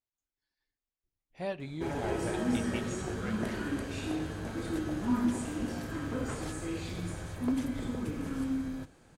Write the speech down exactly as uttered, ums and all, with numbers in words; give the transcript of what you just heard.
How do you know that it is correct?